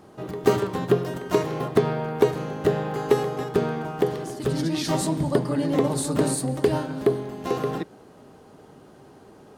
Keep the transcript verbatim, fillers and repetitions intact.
C'est une jolie chanson pour recoller les morceaux de son cœur.